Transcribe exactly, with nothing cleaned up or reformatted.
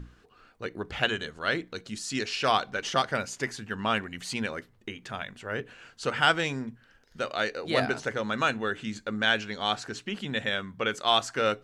like repetitive, right? Like you see a shot, that shot kind of sticks in your mind when you've seen it like eight times, right? So having the I, yeah. one bit stuck out in my mind where he's imagining Asuka speaking to him, but it's Asuka